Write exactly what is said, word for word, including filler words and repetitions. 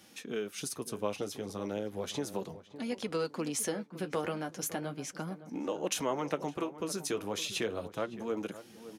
wszystko, co ważne, związane właśnie z wodą. A jakie były kulisy wyboru na to stanowisko? No, otrzymałem taką propozycję od właściciela, tak? Byłem dyrektorem